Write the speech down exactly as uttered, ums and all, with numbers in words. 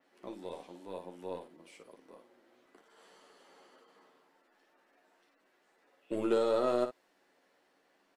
الله الله الله ما شاء الله. أولئك